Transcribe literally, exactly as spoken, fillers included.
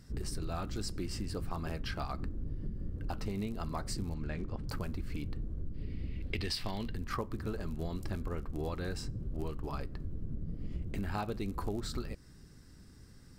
is the largest species of hammerhead shark, attaining a maximum length of twenty feet. It is found in tropical and warm temperate waters worldwide, inhabiting coastal areas